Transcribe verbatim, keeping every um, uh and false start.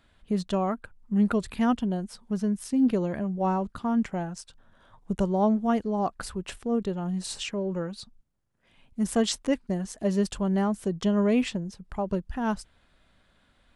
His dark, wrinkled countenance was in singular and wild contrast with the long white locks which floated on his shoulders, in such thickness as is to announce that generations had probably passed.